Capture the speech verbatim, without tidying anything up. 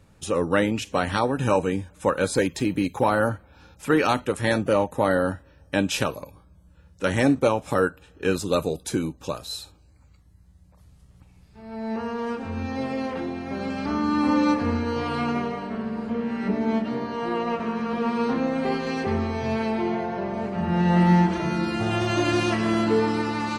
Arranged by Howard Helvey for S A T B choir, three-octave handbell choir, and cello. The handbell part is level two plus.